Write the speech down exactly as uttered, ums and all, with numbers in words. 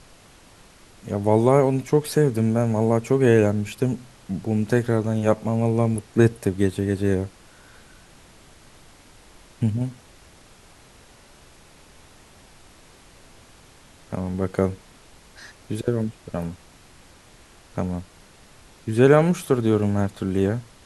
Ya vallahi onu çok sevdim ben. Vallahi çok eğlenmiştim. Bunu tekrardan yapmam vallahi mutlu etti gece gece ya. Hı hı. Tamam bakalım. Güzel olmuştur ama. Tamam. Güzel olmuştur diyorum her türlü ya.